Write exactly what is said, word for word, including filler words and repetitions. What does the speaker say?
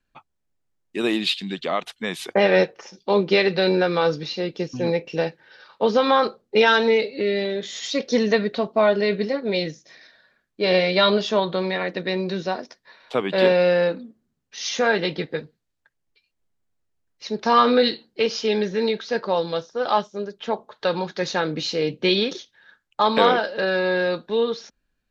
Ya da ilişkindeki artık neyse. Evet, o geri dönülemez bir şey Hı. kesinlikle. O zaman yani e, şu şekilde bir toparlayabilir miyiz? E, yanlış olduğum yerde beni düzelt. Tabii ki. E, şöyle gibi. Şimdi tahammül eşiğimizin yüksek olması aslında çok da muhteşem bir şey değil. Evet. Ama e, bu